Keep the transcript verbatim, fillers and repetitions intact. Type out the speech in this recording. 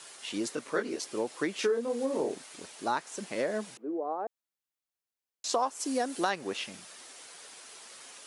She is the prettiest little creature in the world, with flaxen hair, blue eyes, saucy and languishing.